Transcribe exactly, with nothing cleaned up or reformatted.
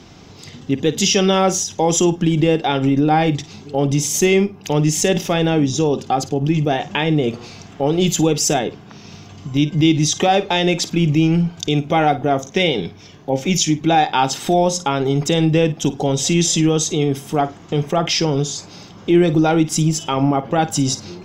The petitioners also pleaded and relied on the same on the said final result as published by I N E C on its website. They, they describe I N E C's pleading in paragraph ten of its reply as false and intended to conceal serious infra infractions, irregularities, and malpractice